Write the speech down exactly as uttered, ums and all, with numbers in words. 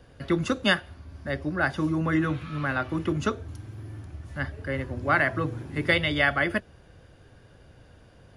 chung sức nha. Đây cũng là Suzumi luôn nhưng mà là của chung sức nè. Cây này cũng quá đẹp luôn. Thì cây này già bảy